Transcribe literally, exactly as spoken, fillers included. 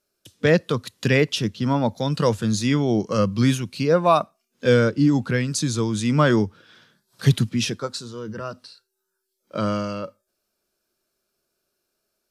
petog trećeg imamo kontraofenzivu blizu Kijeva i Ukrajinci zauzimaju, kaj tu piše, kak se zove grad?